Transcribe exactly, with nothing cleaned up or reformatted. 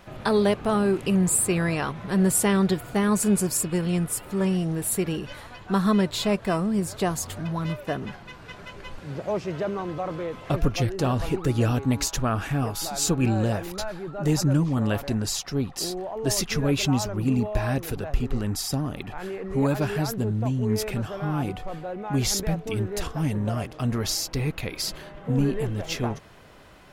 Aleppo in Syria, and the sound of thousands of civilians fleeing the city. Mohammed Sheko is just one of them. A projectile hit the yard next to our house, so we left. There's no one left in the streets. The situation is really bad for the people inside. Whoever has the means can hide. We spent the entire night under a staircase, me and the children.